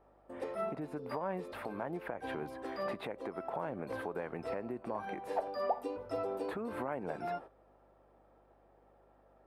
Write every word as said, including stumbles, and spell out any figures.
It is advised for manufacturers to check the requirements for their intended markets. TÜV Rheinland.